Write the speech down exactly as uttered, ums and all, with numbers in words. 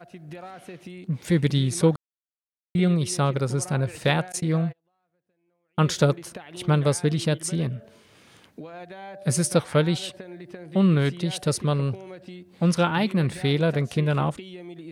Für die sogenannte Erziehung, ich sage, das ist eine Verziehung, anstatt, ich meine, was will ich erziehen? Es ist doch völlig unnötig, dass man unsere eigenen Fehler den Kindern auf